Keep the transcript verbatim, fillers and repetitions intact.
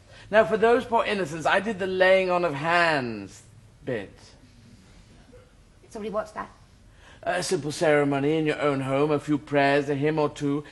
Now, for those poor innocents, I did the laying on of hands bit. Somebody what's that? A simple ceremony in your own home, a few prayers, a hymn or two,